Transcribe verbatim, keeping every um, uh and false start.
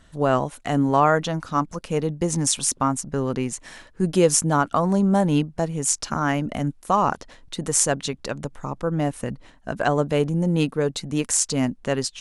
wealth and large and complicated business responsibilities, who gives not only money but his time and thought to the subject of the proper method of elevating the Negro to the extent that is